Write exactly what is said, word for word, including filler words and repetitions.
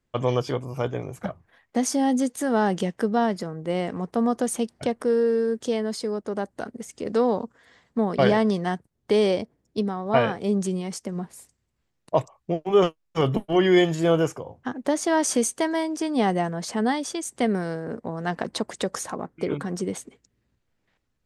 どんな仕事されてるんですあ、か？私は実は逆バージョンで、もともと接はい。客系の仕事だったんですけど、もうはい。嫌になって、今ははい。エンジニアしてます。あ、本当ですか？どういうエンジニアですか？あ、私はシステムエンジニアで、あの、社内システムをなんかちょくちょく触ってるうん。感じですね。